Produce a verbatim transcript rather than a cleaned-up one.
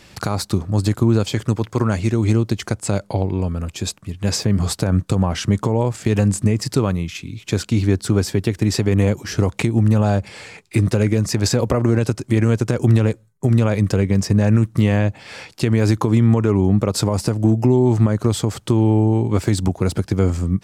podcastu. Moc děkuji za všechnu podporu na herohero.co lomeno Čestmír. Dnes svým hostem Tomáš Mikolov, jeden z nejcitovanějších českých vědců ve světě, který se věnuje už roky umělé inteligenci. Vy se opravdu věnujete, věnujete té umělé, umělé inteligenci, ne nutně těm jazykovým modelům. Pracoval jste v Google, v Microsoftu, ve Facebooku, respektive v,